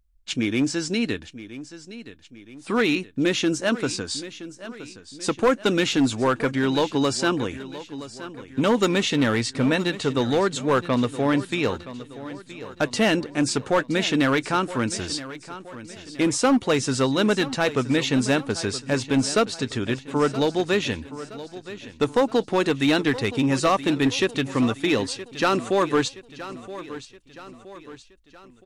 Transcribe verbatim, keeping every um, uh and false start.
Meetings is needed. Three. Missions emphasis. Support the missions work of your local assembly. Know the missionaries commended to the Lord's work on the foreign field. Attend and support missionary conferences. In some places, a limited type of missions emphasis has been substituted for a global vision. The focal point of the undertaking has often been shifted from the fields. John four verse